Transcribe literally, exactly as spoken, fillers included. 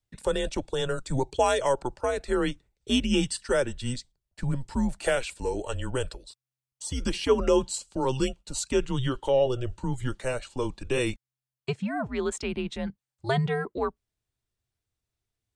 Financial Planner to apply our proprietary eighty-eight strategies to improve cash flow on your rentals. See the show notes for a link to schedule your call and improve your cash flow today. If you're a real estate agent, lender, or